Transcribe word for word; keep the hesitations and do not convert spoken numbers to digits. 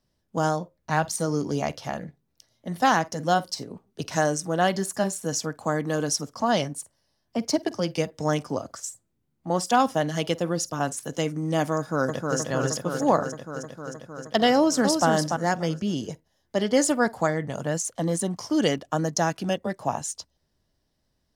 Well, absolutely I can. In fact, I'd love to, because when I discuss this required notice with clients, I typically get blank looks. Most often, I get the response that they've never heard of this notice before. And I always respond, that may be, but it is a required notice and is included on the document request.